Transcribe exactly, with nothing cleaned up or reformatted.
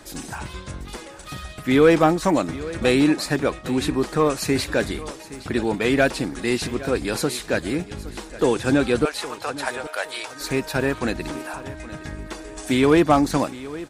있습니다. 브이오에이 방송은 매일 새벽 두 시부터 세 시까지, 그리고 매일 아침 네 시부터 여섯 시까지, 또 저녁 여덟 시부터 자정까지 세 차례 보내드립니다. 브이오에이 방송은